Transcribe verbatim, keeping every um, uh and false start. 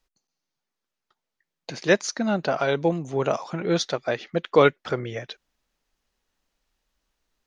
Das letztgenannte Album wurde auch in Österreich mit Gold prämiert.